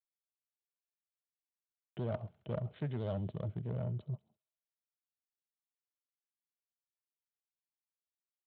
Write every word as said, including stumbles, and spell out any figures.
对啊，对啊，是这个样子的，是这个样子的。